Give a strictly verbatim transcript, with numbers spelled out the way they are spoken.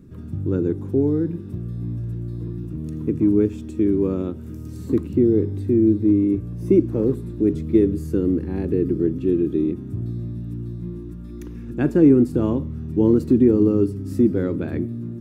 leather cord. If you wish to uh, secure it to the seat post, which gives some added rigidity. That's how you install Walnut Studiolo's seat barrel bag.